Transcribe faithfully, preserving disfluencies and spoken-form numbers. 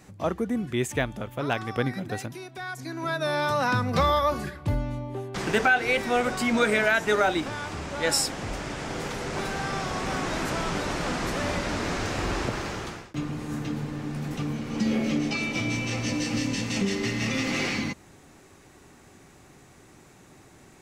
अर्को दिन बेस क्याम्पतर्फ लाग्ने पनि गर्दछन्। Nepal eighth member team were here at Deurali. Yes.